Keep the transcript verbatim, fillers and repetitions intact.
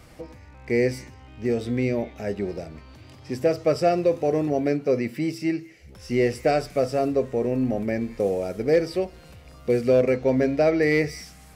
que es Dios mío, ayúdame. Si estás pasando por un momento difícil, si estás pasando por un momento adverso, pues lo recomendable es